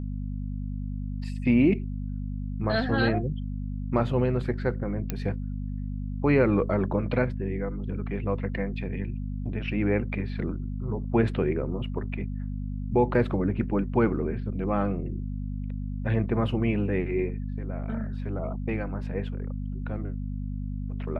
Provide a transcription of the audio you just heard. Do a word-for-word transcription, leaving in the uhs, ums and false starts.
Sí, más o Ajá. menos, más o menos exactamente, o sea, fui al, al contraste, digamos, de lo que es la otra cancha del, de River, que es el, lo opuesto, digamos, porque Boca es como el equipo del pueblo, es donde van la gente más humilde, se la, se la pega más a eso, digamos. En cambio, otro